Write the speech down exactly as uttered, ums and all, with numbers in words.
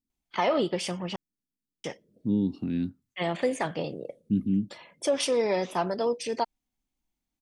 还有一个生活上是，嗯，好呀，想要分享给你，嗯哼，就是咱们都知道。